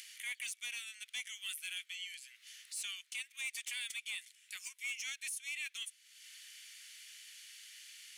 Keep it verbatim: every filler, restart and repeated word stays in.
Crackers better than the bigger ones that I've been using. So, can't wait to try them again. I hope you enjoyed this video. Don't